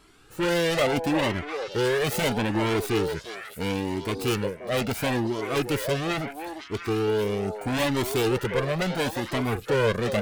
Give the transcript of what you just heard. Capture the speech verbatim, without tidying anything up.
fue la viste, bueno, eh, es cierto lo que vos decís, eh, caché, hay que ser, hay que seguir este, cuidándose, ¿viste? Por momentos estamos todos re